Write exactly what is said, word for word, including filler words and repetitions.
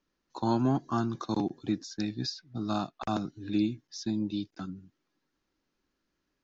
Komo ankaŭ ricevis la al li senditan.